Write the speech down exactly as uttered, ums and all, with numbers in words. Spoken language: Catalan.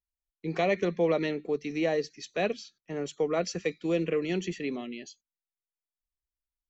Encara que el poblament quotidià és dispers, en els poblats s'efectuen reunions i cerimònies.